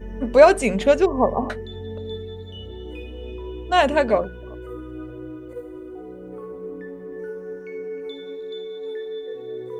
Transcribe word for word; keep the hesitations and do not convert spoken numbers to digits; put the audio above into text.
不要警车就好了。那也太搞笑了。